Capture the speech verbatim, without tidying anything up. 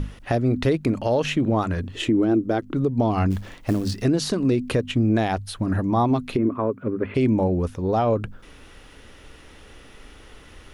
Having taken all she wanted, she ran back to the barn and was innocently catching gnats when her mama came out of the haymow with a loud